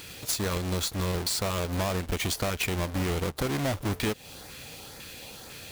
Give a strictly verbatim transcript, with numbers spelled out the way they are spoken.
odnosno sa malim prečistačima biorotorima. U